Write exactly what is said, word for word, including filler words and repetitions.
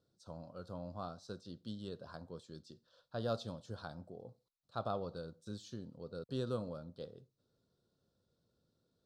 从儿童文化设计毕业的韩国学姐，她邀请我去韩国，她把我的资讯我的毕业论文给